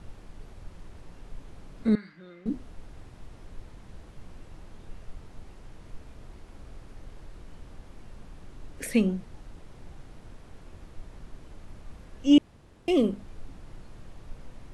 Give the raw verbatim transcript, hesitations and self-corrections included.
Uhum. Sim. E sim.